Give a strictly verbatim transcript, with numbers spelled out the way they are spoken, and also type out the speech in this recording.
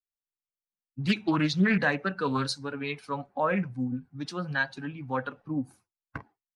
The original diaper covers were made from oiled wool which was naturally waterproof.